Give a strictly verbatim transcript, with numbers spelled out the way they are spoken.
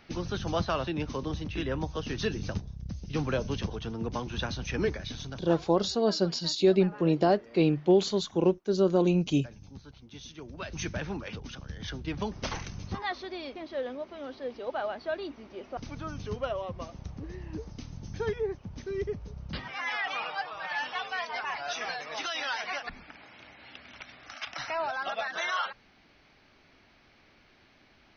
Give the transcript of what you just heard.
公司承包下了西宁河东新区联盟河水治理项目，用不了多久后就能够帮助加深全面改善生态。Reforça la sensació d'impunitat que impulsa els corruptes a delinquir. 公司挺进十九五百去白富美走上人生巅峰。生态湿地建设人工费用是九百万，需要立即结算。不就是九百万吗？可以，可以。一个一个来。该我了，老板。